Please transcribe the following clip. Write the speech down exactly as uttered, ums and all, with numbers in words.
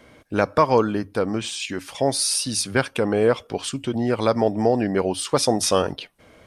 La parole est à Monsieur Francis Vercamer, pour soutenir l'amendement numéro soixante-cinq.